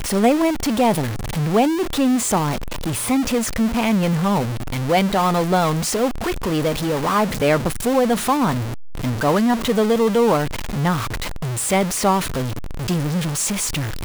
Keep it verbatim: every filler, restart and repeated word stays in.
So they went together, and when the king saw it, he sent his companion home, and went on alone so quickly that he arrived there before the fawn, and going up to the little door, knocked, and said softly, "Dear little sister,